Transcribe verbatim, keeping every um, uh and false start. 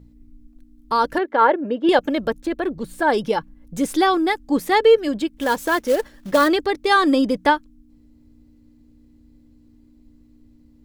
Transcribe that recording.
आखरकार मिगी अपने बच्चे पर गुस्सा आई गेआ जिसलै उ'न्नै कुसै बी म्यूजिक क्लासा च गाने पर ध्यान नेईं दित्ता।